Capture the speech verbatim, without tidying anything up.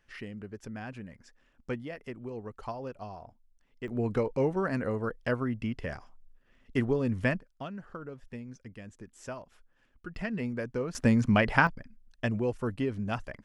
shamed of its imaginings, but yet it will recall it all. It will go over and over every detail. It will invent unheard of things against itself, pretending that those things might happen, and will forgive nothing.